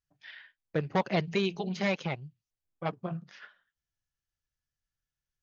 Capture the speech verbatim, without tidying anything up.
เป็นพวกแอนตี้กุ้งแช่แข็งแบบมัน